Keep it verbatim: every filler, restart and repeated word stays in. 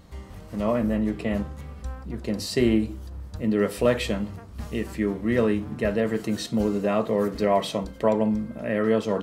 you know, and then you can you can see in the reflection if you really get everything smoothed out or if there are some problem areas or